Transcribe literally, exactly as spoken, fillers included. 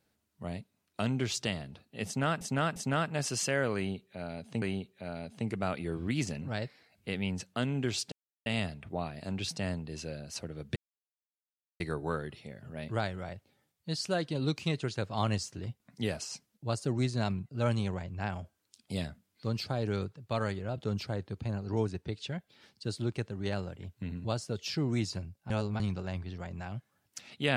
right? Understand. It's not. It's not. It's not necessarily uh, think. Uh, think about your reason. Right. It means understand why. Understand is a sort of a big, bigger word here, right? Right. Right. It's like you know, looking at yourself honestly. Yes. What's the reason I'm learning it right now? Yeah. Don't try to butter it up. Don't try to paint a rosy picture. Just look at the reality. Mm-hmm. What's the true reason I'm learning the language right now? Yeah.